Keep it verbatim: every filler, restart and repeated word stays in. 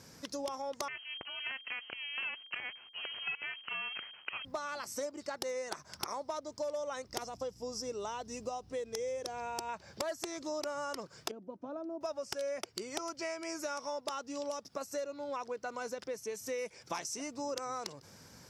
Tu arromba bala sem brincadeira. Arrombado colou lá em casa, foi fuzilado igual peneira. Vai segurando, eu vou falando pra você. E o James é arrombado e o Lopes parceiro não aguenta, nós é P C C. Vai segurando.